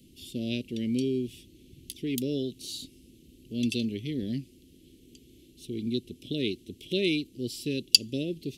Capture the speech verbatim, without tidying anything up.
So I have to remove three bolts. One's under here, so we can get the plate. The plate will sit above the